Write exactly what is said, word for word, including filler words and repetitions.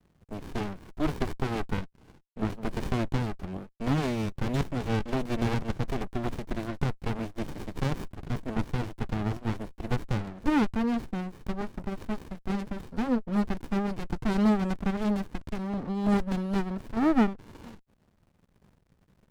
курсы совета, может быть, и все это этому. Ну и, конечно же, люди, наверное, хотели получить результат прямо здесь и сейчас, как им сразу такая возможность предоставлена. Да, конечно, с того, что происходит, мне кажется, да, нутрициология такое новое направление с таким модным новым словом.